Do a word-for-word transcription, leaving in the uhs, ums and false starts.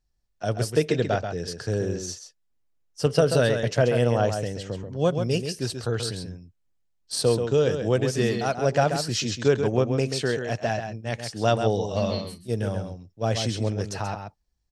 I was, I was thinking, thinking about this because sometimes, sometimes I, I try to analyze things from, from what, what makes this person so, so good. good. What, what is it? it? I, like, obviously she's good, good, but what, what makes her at that next level of, you know, why she's one of the top